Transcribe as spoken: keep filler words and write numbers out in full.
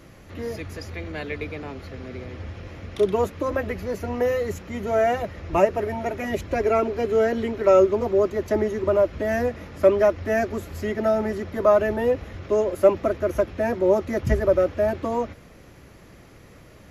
Six string melody के नाम से मेरी आईडी। तो दोस्तों मैं डिस्क्रिप्शन में इसकी जो है भाई परविंदर का इंस्टाग्राम का जो है लिंक डाल दूंगा। बहुत ही अच्छा म्यूजिक बनाते हैं, समझाते हैं, कुछ सीखना हो म्यूजिक के बारे में तो संपर्क कर सकते हैं, बहुत ही अच्छे से बताते हैं। तो